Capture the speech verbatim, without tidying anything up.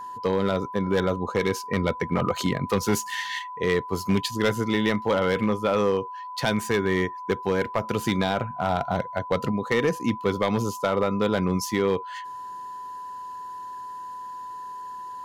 todo en las, en, de las mujeres en la tecnología. Entonces, eh, pues muchas gracias, Lilian, por habernos dado chance de, de poder patrocinar a, a, a cuatro mujeres, y pues vamos a estar dando el anuncio